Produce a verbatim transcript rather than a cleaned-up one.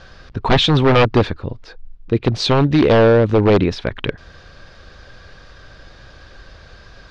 The questions were not difficult. They concerned the error of the radius vector.